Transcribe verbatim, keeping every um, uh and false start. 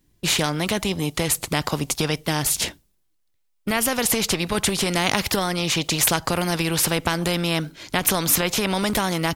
Išiel negatívny test na covid devätnásť. Na záver si ešte vypočujte najaktuálnejšie čísla koronavírusovej pandémie. Na celom svete je momentálne na